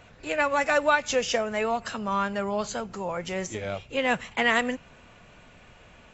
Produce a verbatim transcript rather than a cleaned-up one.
You know, like I watch your show and they all come on. They're all so gorgeous. Yeah. You know, and I'm in